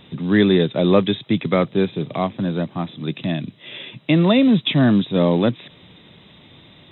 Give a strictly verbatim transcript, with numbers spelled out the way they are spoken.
It really is. I love to speak about this as often as I possibly can. In layman's terms, though, let's